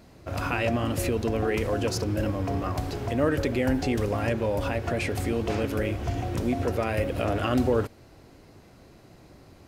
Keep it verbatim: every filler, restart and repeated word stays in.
a high amount of fuel delivery or just a minimum amount. In order to guarantee reliable, high-pressure fuel delivery, we provide an onboard